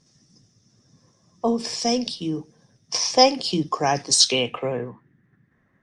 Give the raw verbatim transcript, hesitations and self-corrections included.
“Oh, thank you, thank you!” cried the Scarecrow.